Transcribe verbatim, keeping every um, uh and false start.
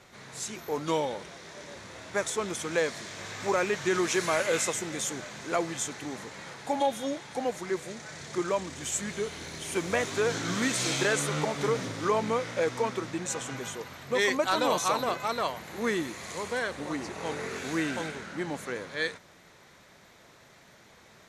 Si au nord, personne ne se lève pour aller déloger Sassou Nguesso là où il se trouve, comment, vous, comment voulez-vous que l'homme du Sud se mette, lui se dresse contre l'homme, euh, contre Denis Sassou Nguesso? Donc mettons-nous ensemble. Alors, alors, oui. Robert, oui, oui, oui, mon frère. Et